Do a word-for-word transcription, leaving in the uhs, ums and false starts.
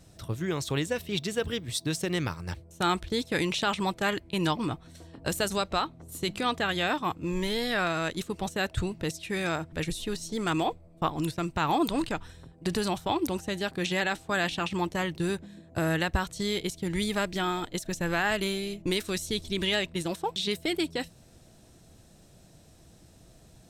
Revue hein, sur les affiches des abribus de Seine-et-Marne. Ça implique une charge mentale énorme. Euh, ça se voit pas, c'est que intérieur, mais euh, il faut penser à tout parce que euh, bah, je suis aussi maman, enfin nous sommes parents donc, de deux enfants, donc ça veut dire que j'ai à la fois la charge mentale de euh, la partie est-ce que lui il va bien, est-ce que ça va aller, mais il faut aussi équilibrer avec les enfants. J'ai fait des cafés